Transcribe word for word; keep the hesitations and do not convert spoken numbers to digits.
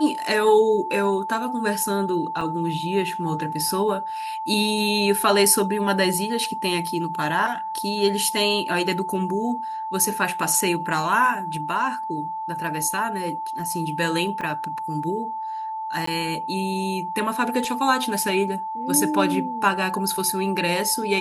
Eu, eu tava conversando há alguns dias com uma outra pessoa e eu falei sobre uma das ilhas que tem aqui no Pará, que eles têm a Ilha do Combu. Você faz passeio pra lá de barco, de atravessar, né? Assim, de Belém pra pra Combu. É, e tem uma fábrica de chocolate nessa ilha. Você pode Hum. pagar como se fosse um ingresso e